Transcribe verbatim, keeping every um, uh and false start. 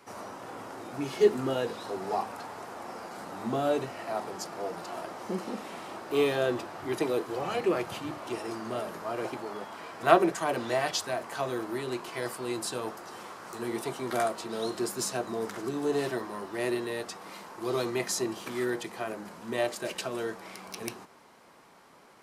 we hit mud a lot. Mud happens all the time. And you're thinking, like, why do I keep getting mud? Why do I keep getting mud? And I'm going to try to match that color really carefully. And so, you know, you're thinking about, you know, does this have more blue in it or more red in it? What do I mix in here to kind of match that color? And